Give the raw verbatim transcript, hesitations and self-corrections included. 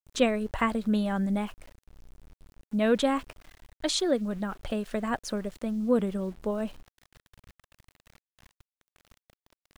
Jerry patted me on the neck. "No, Jack, a shilling would not pay for that sort of thing, would it, old boy?"